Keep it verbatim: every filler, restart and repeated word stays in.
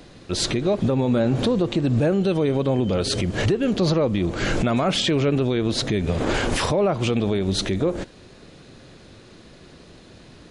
do momentu, do kiedy będę wojewodą lubelskim. Gdybym to zrobił na maszcie Urzędu Wojewódzkiego, w holach Urzędu Wojewódzkiego,